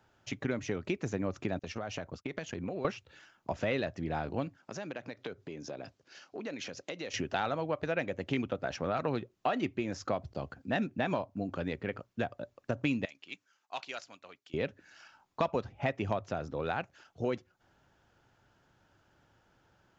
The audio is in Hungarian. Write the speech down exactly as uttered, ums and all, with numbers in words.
különbség a kétezer-nyolc kilences válsághoz képest, hogy most a fejlett világon az embereknek több pénze lett. Ugyanis az Egyesült Államokban például rengeteg kimutatás van arról, hogy annyi pénzt kaptak, nem, nem a munkanélküliek, de, tehát mindenki, aki azt mondta, hogy kér, kapott heti hatszáz dollárt, hogy